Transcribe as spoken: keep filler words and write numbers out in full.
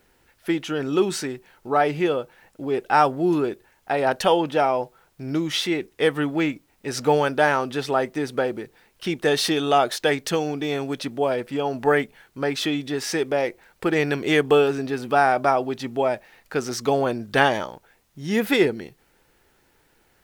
featuring Lucy right here with I Would. Hey, I told y'all, new shit every week is going down just like this, baby. Keep that shit locked. Stay tuned in with your boy. If you're on break, make sure you just sit back, put in them earbuds, and just vibe out with your boy, because it's going down. You feel me?